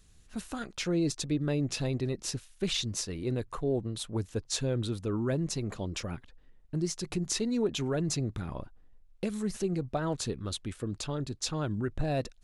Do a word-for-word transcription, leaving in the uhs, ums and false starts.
The factory is to be maintained in its efficiency in accordance with the terms of the renting contract and is to continue its renting power. Everything about it must be from time to time repaired